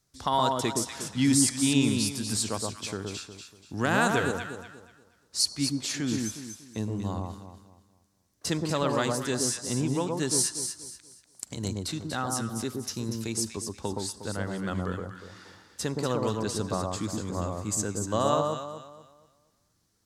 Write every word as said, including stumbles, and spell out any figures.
politics use schemes to disrupt the church. Rather, speak truth in love. Tim Keller writes this, and he wrote this in a two thousand fifteen Facebook post that I remember. Tim Keller wrote this about truth and love. He said, love